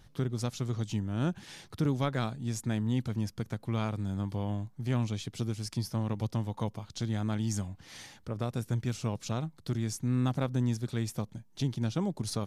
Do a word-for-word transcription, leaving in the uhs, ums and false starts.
którego zawsze wychodzimy, który, uwaga, jest najmniej pewnie spektakularny, no bo wiąże się przede wszystkim z tą robotą w okopach, czyli analizą, prawda? To jest ten pierwszy obszar, który jest naprawdę niezwykle istotny. Dzięki naszemu kursowi